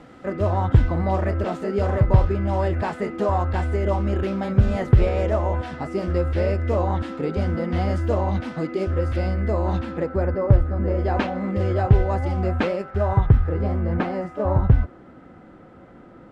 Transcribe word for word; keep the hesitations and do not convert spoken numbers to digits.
Como retrocedió, rebobinó el caseto, casero mi rima y mi espero, haciendo efecto, creyendo en esto, hoy te presento, recuerdo esto, un déjà vu, un déjà vu, haciendo efecto, creyendo en esto.